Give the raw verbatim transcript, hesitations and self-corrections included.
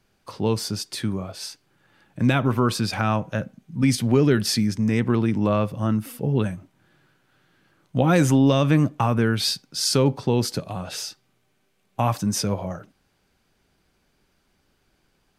closest to us. And that reverses how at least Willard sees neighborly love unfolding. Why is loving others so close to us often so hard?